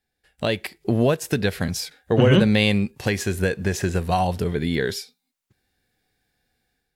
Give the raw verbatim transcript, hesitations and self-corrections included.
Like, what's the difference? Or what mm-hmm. are the main places that this has evolved over the years?